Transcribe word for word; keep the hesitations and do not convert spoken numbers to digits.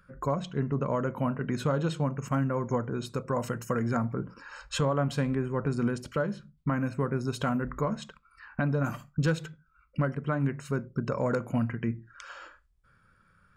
cost into the order quantity. So I just want to find out what is the profit, for example. So all I'm saying is what is the list price minus what is the standard cost, and then I'm just multiplying it with, with the order quantity.